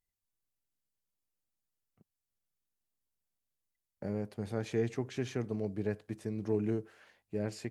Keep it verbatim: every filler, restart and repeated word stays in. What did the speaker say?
Evet, mesela şeye çok şaşırdım, o Brad Pitt'in rolü